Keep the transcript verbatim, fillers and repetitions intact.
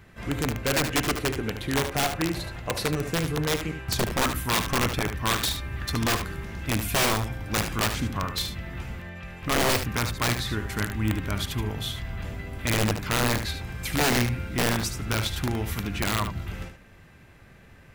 We can better duplicate the material properties of some of the things we're making. It's important for our prototype parts to look and feel like production parts. In order to make the best bikes here at Trek, we need the best tools. And the Connex three is the best tool for the job.